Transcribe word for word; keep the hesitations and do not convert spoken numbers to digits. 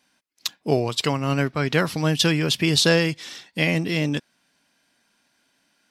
Oh, what's going on, everybody? Derek from Lamso U S P S A, and in